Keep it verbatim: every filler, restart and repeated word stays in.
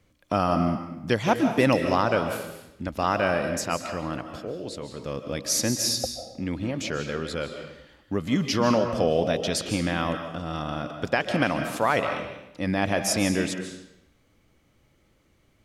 Um, there haven't been a lot of Nevada and South Carolina polls over the, like since New Hampshire. There was a Review Journal poll that just came out, uh, but that came out on Friday, and that had Sanders